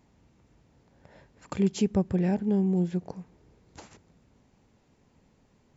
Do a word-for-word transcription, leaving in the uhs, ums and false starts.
включи популярную музыку